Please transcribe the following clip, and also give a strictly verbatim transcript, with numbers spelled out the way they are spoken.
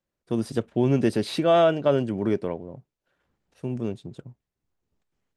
저도 진짜 보는데 진짜 시간 가는 줄 모르겠더라고요. 승부는 진짜.